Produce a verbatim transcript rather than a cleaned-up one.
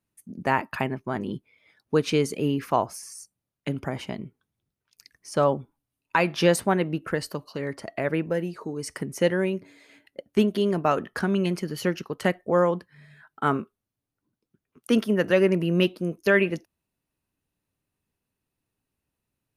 that kind of money, which is a false impression. So I just want to be crystal clear to everybody who is considering, thinking about coming into the surgical tech world, um, thinking that they're going to be making thirty to